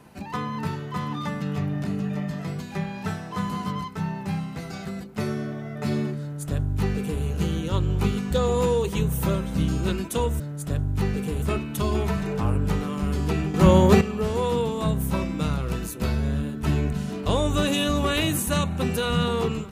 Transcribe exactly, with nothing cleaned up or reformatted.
Step the gaily on we go, you for heel and toe. Step the gay for toe, arm in arm and row and row, all for Mary's wedding. All the hill ways up and down.